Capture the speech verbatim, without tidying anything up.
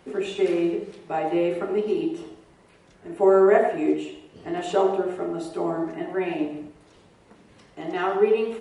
For shade by day from the heat, and for a refuge and a shelter from the storm and rain. And now reading